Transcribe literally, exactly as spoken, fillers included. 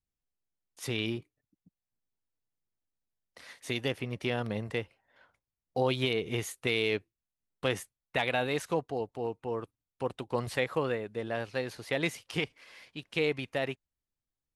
Sí, sí, definitivamente. Oye, este, pues te agradezco por, por, por, por tu consejo de, de las redes sociales y que, y que evitar.